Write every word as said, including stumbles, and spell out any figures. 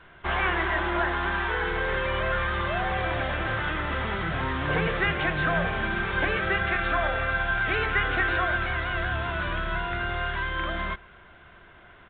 He's in control. He's in control. He's in control.